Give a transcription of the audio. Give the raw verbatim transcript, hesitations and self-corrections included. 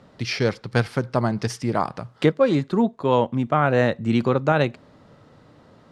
t-shirt perfettamente stirata. Che poi il trucco mi pare di ricordare